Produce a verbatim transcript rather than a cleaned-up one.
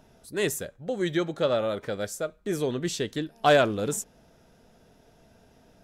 Neyse, bu video bu kadar arkadaşlar. Biz onu bir şekil ayarlarız.